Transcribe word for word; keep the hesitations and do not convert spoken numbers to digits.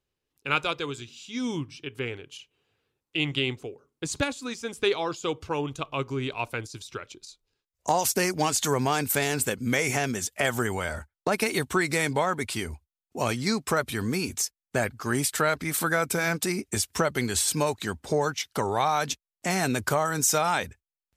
And I thought there was a huge advantage in game four, especially since they are so prone to ugly offensive stretches. Allstate wants to remind fans that mayhem is everywhere, like at your pregame barbecue. While you prep your meats, that grease trap you forgot to empty is prepping to smoke your porch, garage, and the car inside.